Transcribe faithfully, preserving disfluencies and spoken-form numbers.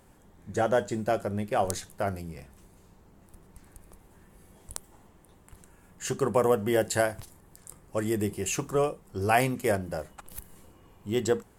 ज़्यादा चिंता करने की आवश्यकता नहीं है। शुक्र पर्वत भी अच्छा है। और ये देखिए शुक्र लाइन के अंदर ये जब